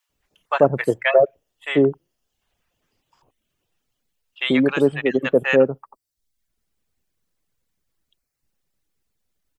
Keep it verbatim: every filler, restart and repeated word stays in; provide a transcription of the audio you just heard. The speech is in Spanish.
para para pescar. pescar, Sí, sí, sí, sí, yo yo creo creo que ese sería sería el el tercero. tercero.